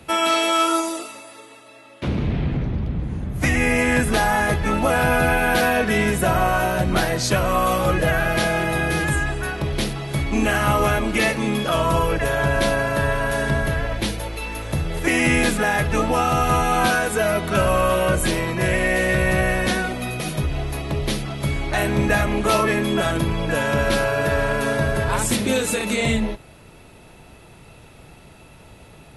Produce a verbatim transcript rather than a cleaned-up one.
Feels like the world is on my shoulders. Now I'm getting older. Feels like the walls are closing in, and I'm going under. I see this again.